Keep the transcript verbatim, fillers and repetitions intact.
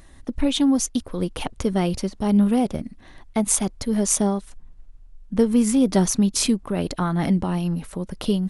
The Persian was equally captivated by Noureddin, and said to herself, "The vizier does me too great honor in buying me for the king,